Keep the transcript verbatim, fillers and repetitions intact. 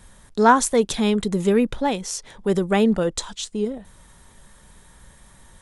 At last they came to the very place where the rainbow touched the earth.